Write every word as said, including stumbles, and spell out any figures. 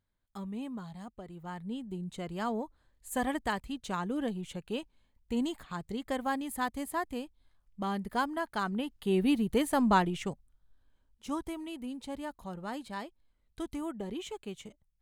અમે મારા પરિવારની દિનચર્યાઓ સરળતાથી ચાલુ રહી શકે તેની ખાતરી કરવાની સાથે સાથે બાંધકામના કામને કેવી રીતે સંભાળીશું? જો તેમની દિનચર્યા ખોરવાઈ જાય તો તેઓ ડરી શકે છે.